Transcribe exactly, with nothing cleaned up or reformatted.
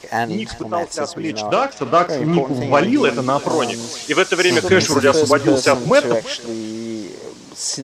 Ник пытался отвлечь Дакса, Дакс Нику ввалил это на Афроне, и в это время Кэш вроде освободился от Мэттов.